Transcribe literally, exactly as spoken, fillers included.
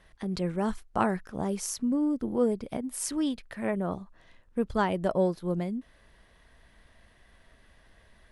Under rough bark lie smooth wood and sweet kernel," replied the old woman.